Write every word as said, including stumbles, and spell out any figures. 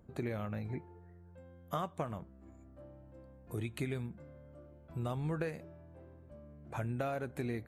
ത്തിലാണെങ്കിൽ ആ പണം ഒരിക്കലും നമ്മുടെ ഭണ്ഡാരത്തിലേക്ക്